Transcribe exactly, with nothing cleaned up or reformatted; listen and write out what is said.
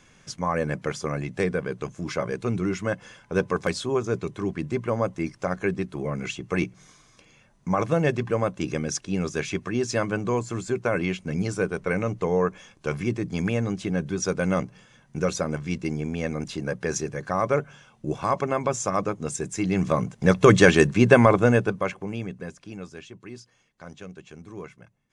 smarrjen e personaliteteve të fushave të ndryshme dhe përfaqësuesve të trupit diplomatik të akredituar në Shqipëri. Marrëdhëniet diplomatike mes Kinës dhe Shqipërisë janë vendosur zyrtarisht në njëzet e tre nëntor të vitit një mijë e nëntëqind e dyzet e nëntë, ndërsa në vitin një mijë e nëntëqind e pesëdhjetë e katër u hapën ambasadat në secilin vend. Në këto gjashtëdhjetë vite marrëdhëniet e bashkëpunimit mes Kinës dhe Shqipërisë kanë qenë të qëndrueshme.